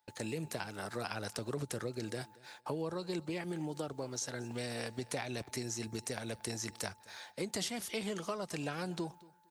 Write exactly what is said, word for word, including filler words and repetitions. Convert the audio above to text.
اتكلمت على الر- على تجربة الراجل ده. هو الراجل بيعمل مضاربة مثلا، ما بتعلى بتنزل بتعلى بتنزل بتاع. انت شايف ايه الغلط اللي عنده